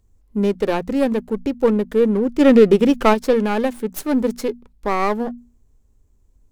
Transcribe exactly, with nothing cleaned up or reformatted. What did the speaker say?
நேத்து ராத்திரி அந்த குட்டி பொண்ணுக்கு நூத்தி ரெண்டு டிகிரி காய்ச்சல்னால ஃபிட்ஸ் வந்துருச்சு, பாவம்.